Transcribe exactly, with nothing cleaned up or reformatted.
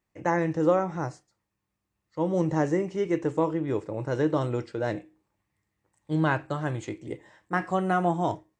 در انتظارم هست. شما منتظرین که یک اتفاقی بیفته، منتظر دانلود شدنی. اون متن همین شکلیه. مکان نماها